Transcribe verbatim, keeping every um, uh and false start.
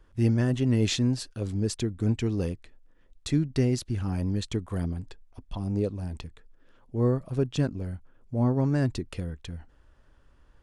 The Imaginations of Mister Gunter Lake, two days behind Mister Grammont upon the Atlantic, were of a gentler, more romantic character.